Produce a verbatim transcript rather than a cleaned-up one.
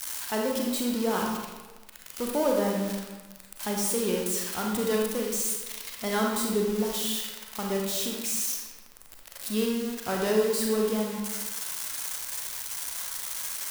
I look into the eye. Before them, I see it unto their face, and unto the blush on their cheeks. Ye are those who again